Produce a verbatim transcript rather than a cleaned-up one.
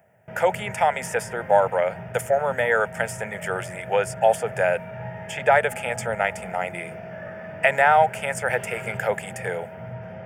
Cokie and Tommy's sister, Barbara, the former mayor of Princeton, New Jersey, was also dead. She died of cancer in nineteen ninety. And now cancer had taken Cokie too.